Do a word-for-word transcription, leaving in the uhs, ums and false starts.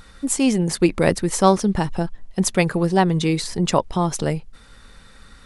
And season the sweetbreads with salt and pepper and sprinkle with lemon juice and chopped parsley.